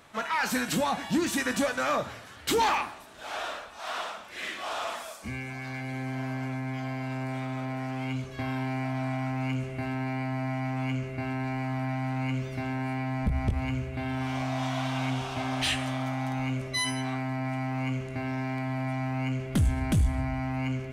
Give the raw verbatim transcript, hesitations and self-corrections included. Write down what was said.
I say the trois, you say the deux, no. Trois.